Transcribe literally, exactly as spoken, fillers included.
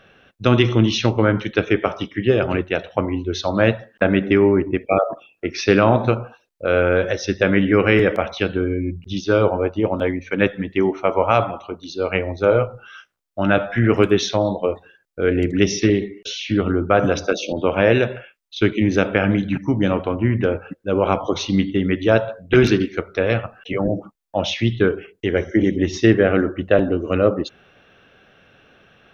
dans des conditions quand même tout à fait particulières. On était à trois mille deux cents mètres, la météo était pas excellente. Euh, elle s'est améliorée à partir de dix heures, on va dire. On a eu une fenêtre météo favorable entre dix heures et onze heures. On a pu redescendre euh, les blessés sur le bas de la station d'Orel, ce qui nous a permis du coup, bien entendu, de, d'avoir à proximité immédiate deux hélicoptères qui ont ensuite euh, évacué les blessés vers l'hôpital de Grenoble.